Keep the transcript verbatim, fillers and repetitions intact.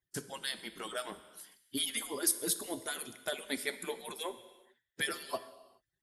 se pone en mi programa. Y digo, es, es como tal, tal un ejemplo burdo, pero